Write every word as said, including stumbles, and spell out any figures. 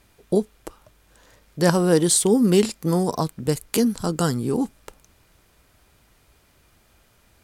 opp. Det har vært så mildt nå at bekken har ganget opp.